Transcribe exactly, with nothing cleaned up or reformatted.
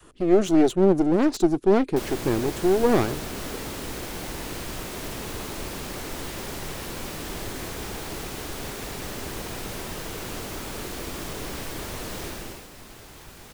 He usually is one of the last of the flycatcher family to arrive.